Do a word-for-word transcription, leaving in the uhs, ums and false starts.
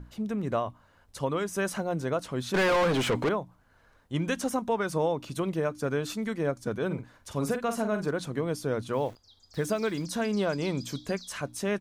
힘듭니다. 전월세 상한제가 절실해요 해주셨고요. 임대차 삼법에서 기존 계약자든 신규 계약자든 전세가 상한제를 적용했어야죠. 대상을 임차인이 아닌 주택 자체에